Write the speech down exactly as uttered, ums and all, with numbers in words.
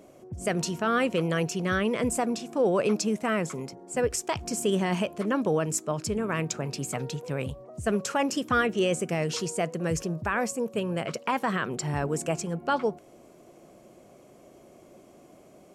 seventy-five in ninety-nine and seventy-four in two thousand, so expect to see her hit the number one spot in around twenty seventy-three. Some twenty-five years ago, she said the most embarrassing thing that had ever happened to her was getting a bubble